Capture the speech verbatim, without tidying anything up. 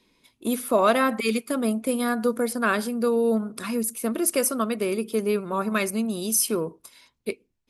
E fora a dele também tem a do personagem do. Ai, eu esque- sempre esqueço o nome dele, que ele morre mais no início.